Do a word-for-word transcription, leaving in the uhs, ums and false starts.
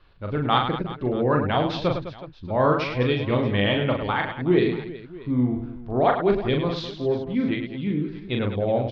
Another knock at the door announced a large-headed young man in a black wig, who brought with him a scorbutic youth in a long